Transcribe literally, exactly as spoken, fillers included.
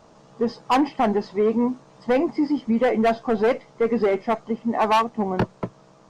Des Anstandes wegen zwängt sie sich wieder in das Korsett der gesellschaftlichen Erwartungen.